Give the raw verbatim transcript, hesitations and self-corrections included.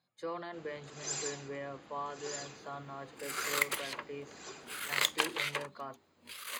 John and Benjamin Green were father and son architectural practice active in the car.